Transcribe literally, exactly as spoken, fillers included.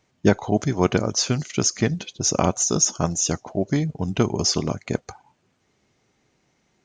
Jacobi wurde als fünftes Kind des Arztes Hans Jacobi und der Ursula geb.